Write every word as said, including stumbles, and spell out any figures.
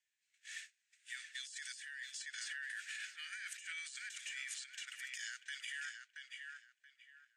You'll, you'll see this here, you'll see this here. I have chosen to leave such a gap in here, in here, in here.